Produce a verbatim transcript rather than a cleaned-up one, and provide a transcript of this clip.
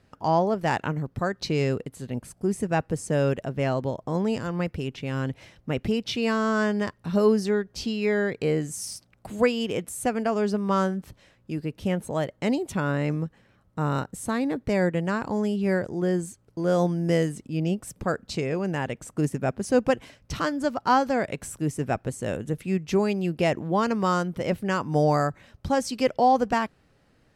all of that on her part two. It's an exclusive episode available only on my Patreon. My Patreon Hoser tier is great. It's seven dollars a month. You could cancel at any time. Uh, sign up there to not only hear Liz Lil Miz Unique's part two in that exclusive episode, but tons of other exclusive episodes. If you join, you get one a month, if not more. Plus, you get all the back